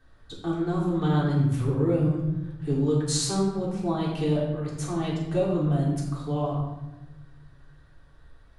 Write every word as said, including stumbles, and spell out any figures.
Another man in the room who looked somewhat like a retired government clerk.